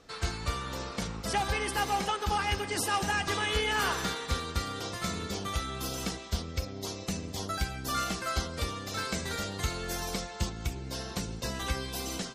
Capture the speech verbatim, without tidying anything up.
Seu filho está voltando morrendo de saudade, maninha.